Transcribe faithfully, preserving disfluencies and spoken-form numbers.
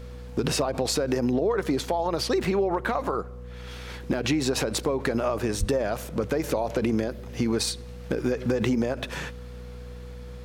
The disciples said to him, Lord, if he has fallen asleep, he will recover. Now Jesus had spoken of his death, but they thought that he meant he was that, that he meant